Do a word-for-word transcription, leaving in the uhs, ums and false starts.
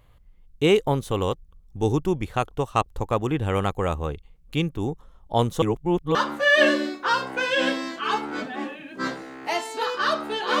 এই অঞ্চলত বহুতো বিষাক্ত সাপ থকা বুলি ধাৰণা কৰা হয়, কিন্তু অঞ্চলটোৰ